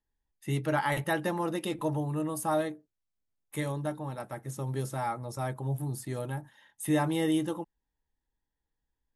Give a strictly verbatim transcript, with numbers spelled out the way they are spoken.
Sí, pero ahí está el temor de que como uno no sabe qué onda con el ataque zombie, o sea, no sabe cómo funciona, si da miedito.